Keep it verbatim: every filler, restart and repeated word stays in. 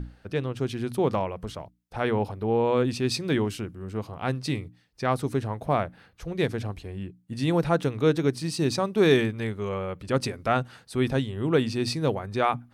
电动车其实做到了不少，它有很多一些新的优势，比如说很安静，加速非常快，充电非常便宜，以及因为它整个这个机械相对那个比较简单，所以它引入了一些新的玩家，